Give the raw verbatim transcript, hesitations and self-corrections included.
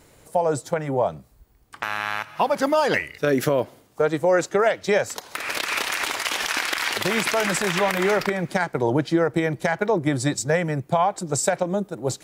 Follows twenty-one. Hobbit and Miley. thirty-four. thirty-four is correct, yes. These bonuses are on a European capital. Which European capital gives its name in part to the settlement that was